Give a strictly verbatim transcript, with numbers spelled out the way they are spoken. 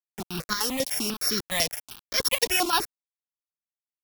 behind the scenes secrets. It's gonna be a much